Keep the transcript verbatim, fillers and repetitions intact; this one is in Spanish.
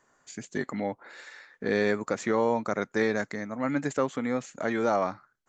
este, como eh, educación, carretera, que normalmente Estados Unidos ayudaba.